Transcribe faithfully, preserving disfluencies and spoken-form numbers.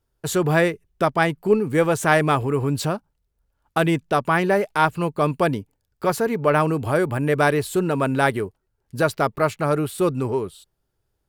त्यसोभए तपाईँ कुन व्यवसायमा हुनुहुन्छ अनि तपाईँलाई आफ्नो कम्पनी कसरी बढाउनुभयो भन्नेबारे सुन्न मन लाग्यो जस्ता प्रश्नहरू सोध्नुहोस्।